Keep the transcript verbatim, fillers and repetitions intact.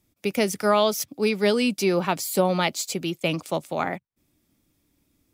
Because girls, we really do have so much to be thankful for.